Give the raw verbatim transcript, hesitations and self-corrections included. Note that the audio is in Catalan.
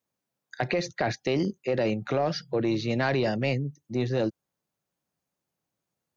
Aquest castell era inclòs originàriament dins del terme municipal de Castellnou.